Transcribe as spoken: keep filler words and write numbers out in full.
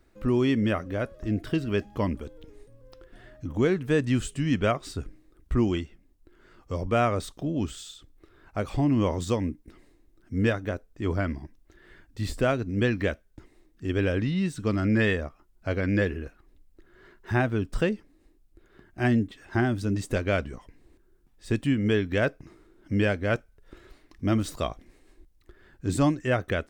ploe mergat en trezvet kanvet. Gweld vet diostu e bars, ploe. Ur bar a skous, hag c'hannou ur zant, mergat eo hemañ. Distag melgat, evel a liz gant an aer hag an el. Havel tre, aint havz an distagadur. Setu melgat, mergat, mamstra. Zan ergat,